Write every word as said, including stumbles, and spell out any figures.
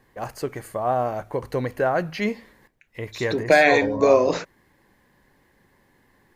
ragazzo che fa cortometraggi e che adesso Stupendo.